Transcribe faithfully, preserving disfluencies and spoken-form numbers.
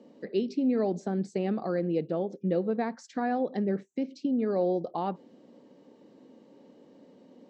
Their eighteen-year-old son, Sam, are in the adult Novavax trial, and their fifteen-year-old Ob